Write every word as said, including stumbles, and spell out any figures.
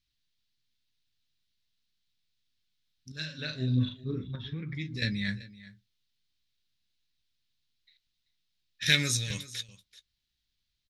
لا لا، ومشهور مشهور جدا يعني. خامس غلط.